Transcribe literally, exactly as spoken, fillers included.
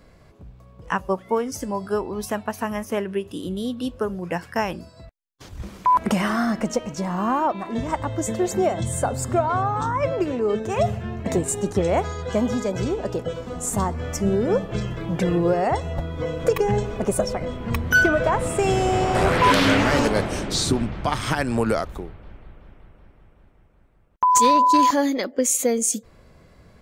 Apapun, semoga urusan pasangan selebriti ini dipermudahkan. Ya, kejap-kejap. Nak lihat apa seterusnya? Subscribe dulu, okey? Okey, stiker ya. Janji-janji. Okey. Satu, dua, tiga. Okey, subscribe. Terima kasih. Dengan sumpahan mulut aku. Cik Kiha nak pesan sikit.